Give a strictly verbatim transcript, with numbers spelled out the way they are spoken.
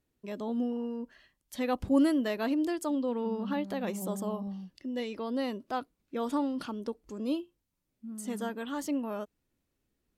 이게 너무 제가 보는 내가 힘들 정도로 음. 할 때가 있어서 근데 이거는 딱 여성 감독분이 음. 제작을 하신 거예요.